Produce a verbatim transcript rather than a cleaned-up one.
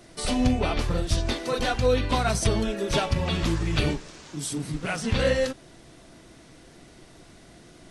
Sua prancha foi de amor e coração, e no Japão ele brilhou o surf brasileiro.